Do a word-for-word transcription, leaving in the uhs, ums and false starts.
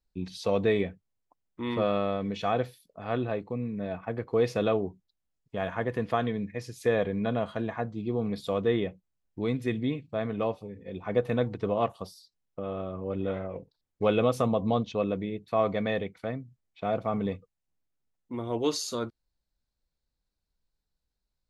السعودية. امم. فمش عارف هل هيكون حاجة كويسة لو يعني حاجة تنفعني من حيث السعر ان انا اخلي حد يجيبه من السعودية وينزل بيه، فاهم؟ اللي هو في الحاجات هناك بتبقى ارخص، ف ولا ولا مثلا ما اضمنش، ولا بيدفعوا جمارك، فاهم؟ مش عارف اعمل ايه. ما هو بص،